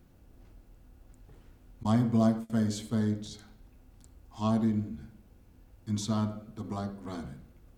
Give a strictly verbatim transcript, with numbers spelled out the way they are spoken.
My black face fades, hiding inside the black granite.